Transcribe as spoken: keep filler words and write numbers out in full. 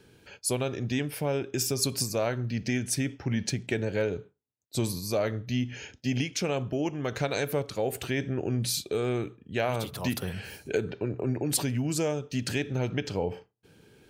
sondern in dem Fall ist das sozusagen die D L C-Politik generell. Sozusagen, die, die liegt schon am Boden, man kann einfach drauf treten und äh, ja, die, äh, und, und unsere User, die treten halt mit drauf.